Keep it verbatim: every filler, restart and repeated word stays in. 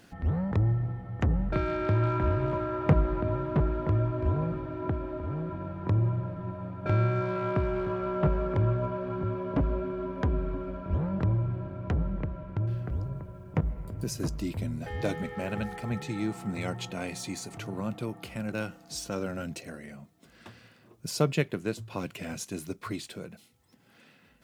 This is Deacon Doug McManaman coming to you from the Archdiocese of Toronto, Canada, Southern Ontario. The subject of this podcast is the priesthood.